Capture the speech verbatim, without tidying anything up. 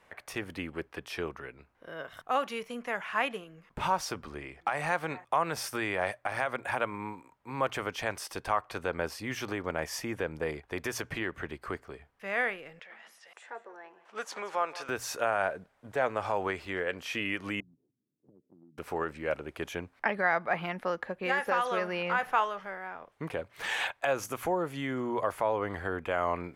activity with the children. Ugh. Oh, do you think they're hiding? Possibly. I haven't, honestly, I, I haven't had a m- much of a chance to talk to them, as usually when I see them, they, they disappear pretty quickly. Very interesting. Troubling. Let's move on to this, uh, down the hallway here, and she leads the four of you out of the kitchen. I grab a handful of cookies yeah, I follow, as we leave. I follow her out. Okay. As the four of you are following her down